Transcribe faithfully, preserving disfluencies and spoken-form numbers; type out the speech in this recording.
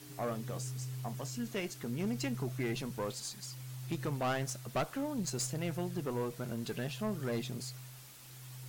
around causes and facilitates community and co-creation processes. He combines a background in sustainable development and international relations